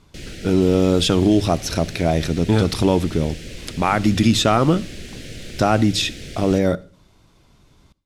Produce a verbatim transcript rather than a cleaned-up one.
een, uh, zijn rol gaat, gaat krijgen. Dat, ja. dat geloof ik wel. Maar die drie samen, Tadic, Haller